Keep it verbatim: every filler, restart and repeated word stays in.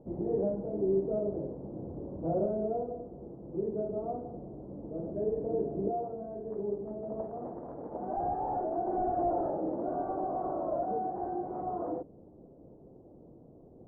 इतने घंटे के भीतर में ठहराया दुई हजार घंटे इधर जिला बनाया के घोषणा करा था।